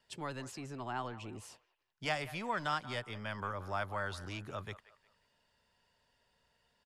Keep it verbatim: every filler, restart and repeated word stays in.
more than seasonal allergies. Yeah, if you are not yet a member of Livewire's League of